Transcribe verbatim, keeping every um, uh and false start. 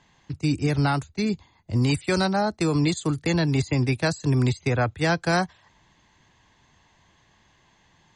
Ity herinandro ity ny fionana teo amin'ny solotena ny sendika sy ny ministera mpiaka